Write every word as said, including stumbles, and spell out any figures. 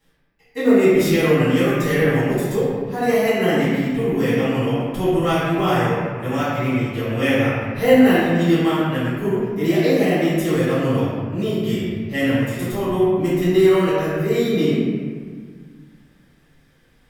ino ni bishero na niyo tere wa mututo hali hena ni kitu wega muno todura kiwayo ne wakiri ni jamwega hena ni nyima na mikuru ili ega ni tiyo wega muno nigi hena mututo todo mitendero na kadhini